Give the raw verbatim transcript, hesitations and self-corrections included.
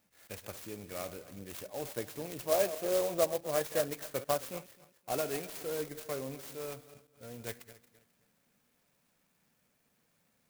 es passieren gerade irgendwelche Auswechslungen. Ich weiß, äh, unser Motto heißt ja nichts verpassen. Allerdings äh, gibt es bei uns äh, in der